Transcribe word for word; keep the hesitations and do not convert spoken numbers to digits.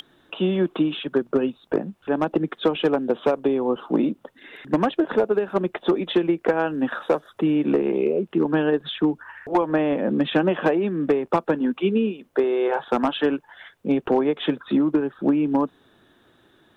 קיו יו טי שבבריסבן, למדתי מקצוע של הנדסה ביו-רפואית. ממש בתחילת הדרך המקצועית שלי כאן נחשפתי ל... הייתי אומר איזשהו אירוע משנה חיים בפאפה ניו גיני, בהשמה של פרויקט של ציוד רפואי מאוד